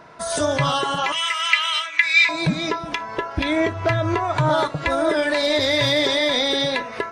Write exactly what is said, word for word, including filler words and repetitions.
स्वामी प्रीतम अपने